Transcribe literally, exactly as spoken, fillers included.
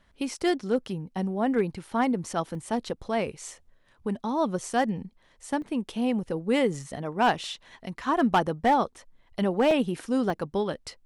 He stood looking and wondering to find himself in such a place, when all of a sudden something came with a whiz and a rush and caught him by the belt, and away he flew like a bullet.